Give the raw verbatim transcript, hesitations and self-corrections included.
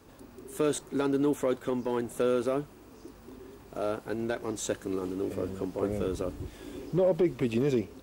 First London North Road Combine Thurso, uh, and that one's second London North Road yeah, Combine Thurso. Not a big pigeon, is he?